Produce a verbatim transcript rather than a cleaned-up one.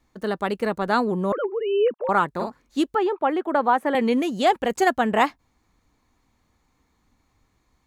பள்ளிக்கூடத்துல படிக்கிறப்பதான் உன்னோட ஒரே போராட்டம். இப்பயும் பள்ளிக்கூட வாசல்ல நின்னு ஏன் பிரச்சனை பண்ற?